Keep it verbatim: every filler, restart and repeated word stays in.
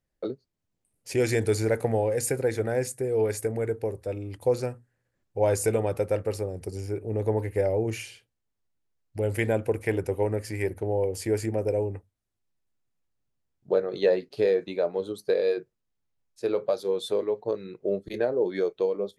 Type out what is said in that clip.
¿vale? Sí o sí, entonces era como, este traiciona a este, o este muere por tal cosa, o a este lo mata tal persona. Entonces eh, uno como que quedaba, uff, buen final porque le toca a uno exigir como sí o sí matar a uno. Bueno, y ahí que, digamos, usted se lo pasó solo con un final o vio todos los